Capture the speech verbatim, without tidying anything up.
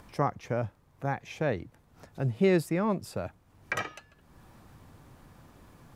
structure that shape? And here's the answer.